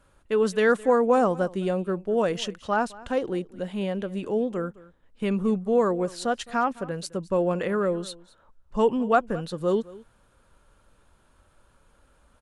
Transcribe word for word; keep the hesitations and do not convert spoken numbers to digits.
It was therefore well that the younger boy should clasp tightly the hand of the older, him who bore with such confidence the bow and arrows, potent weapons of those